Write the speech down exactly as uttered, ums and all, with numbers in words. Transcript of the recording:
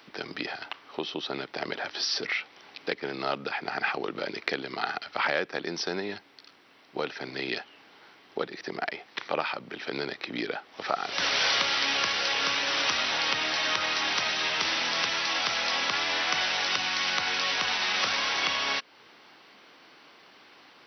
جنبيها، خصوصا انها بتعملها في السر. لكن النهارده احنا هنحاول بقى نتكلم معاها في حياتها الانسانيه والفنيه والاجتماعيه. برحب بالفنانه الكبيره وفاء عامر.